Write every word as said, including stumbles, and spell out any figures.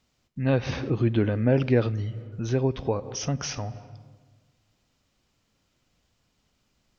neuf rue de la Malgarnie, zéro trois, cinq cents